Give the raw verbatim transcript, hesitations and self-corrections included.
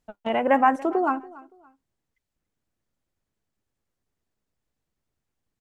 Era gravado tudo lá.